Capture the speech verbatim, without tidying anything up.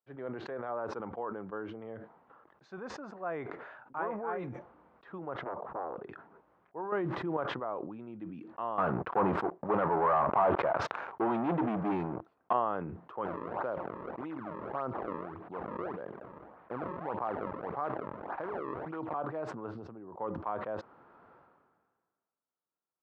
Can you understand how that's an important inversion here? So this is like, I, We're worried I, too much about quality. We're worried too much about we need to be on twenty-four whenever we're on a podcast. Well, we need to be being on twenty-four seven. We need to be constantly recording. And more podcasts, more podcasts. Have you ever listened to a podcast and listened to somebody record the podcast?